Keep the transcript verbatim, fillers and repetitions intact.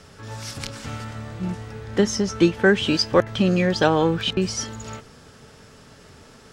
This is Deefer. She's fourteen years old. She's